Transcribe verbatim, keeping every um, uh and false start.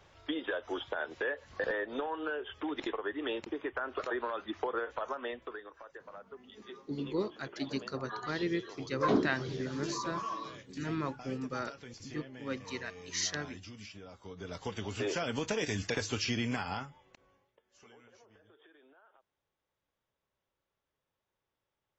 pigia il pulsante, eh, non studi i provvedimenti che tanto arrivano al di fuori del Parlamento, vengono fatti a Palazzo Chigi. Ubwo ategeka abatware be kujya batanga ibimasa n'amagumba byo kubagira ishabi. I giudici della, della Corte Costituzionale, sì. Voterete il testo Cirinnà?